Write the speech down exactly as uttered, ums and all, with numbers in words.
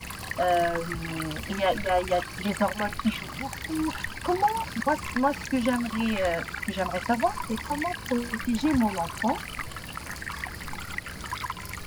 Euh, il y a, il y a, il y a les hormones qui jouent beaucoup. Comment, moi, moi ce que j'aimerais, euh, ce que j'aimerais savoir, c'est comment protéger mon enfant